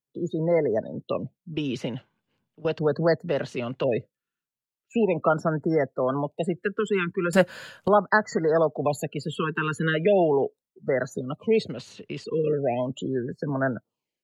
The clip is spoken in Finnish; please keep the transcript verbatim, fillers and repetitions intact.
yhdeksänkymmentäneljä niin ton biisin Wet Wet Wet-version toi suuren kansan tietoon, mutta sitten tosiaan kyllä se Love Actually-elokuvassakin se soi tällaisena jouluversiona, Christmas is all around you, semmoinen